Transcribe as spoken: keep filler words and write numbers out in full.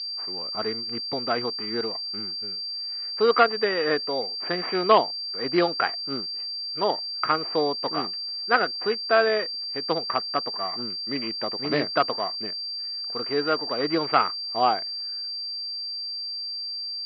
すごい。あれ、日本代表って言えるわ。うんうん。そういう感じで、えっと、先週のエディオン会の感想とか、うん、なんかツイッターでヘッドホン買ったとか、うん、見に行ったとかね。見に行ったとか。ね。これ、経済効果エディオンさん。はい。